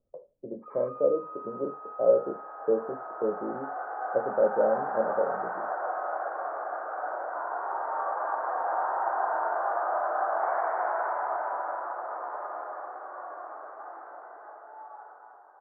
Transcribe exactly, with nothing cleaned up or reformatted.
It is translated to English, Arabic, Turkish, Urdu, Azerbaijani, and other languages.